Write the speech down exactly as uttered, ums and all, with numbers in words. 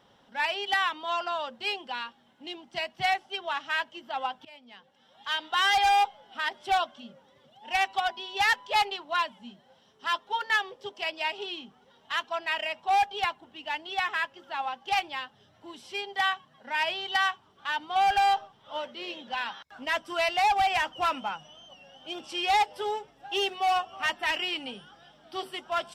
Raila Amolo Odinga ni mtetezi wa haki za Wakenya ambayo hachoki. Rekodi yake ni wazi. Hakuna mtu Kenya hii ako na rekodi ya kupigania haki za Wakenya kushinda Raila Amolo Odinga. Na tuelewe ya kwamba nchi yetu imo hatarini. Tusipo